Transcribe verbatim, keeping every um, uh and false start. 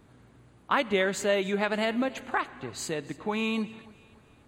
I dare say you haven't had much practice, said the Queen.